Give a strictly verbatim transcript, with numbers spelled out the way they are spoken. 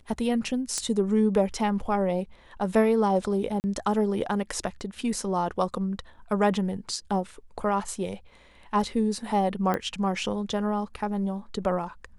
At the entrance to the Rue Bertin-Poiré, a very lively and utterly unexpected fusillade welcomed a regiment of cuirassiers, at whose head marched Marshal General Cavaignac de Baraque.